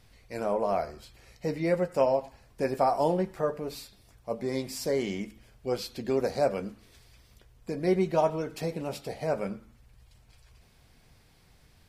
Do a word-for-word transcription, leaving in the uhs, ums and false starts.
in our lives. Have you ever thought that if our only purpose of being saved was to go to heaven, then maybe God would have taken us to heaven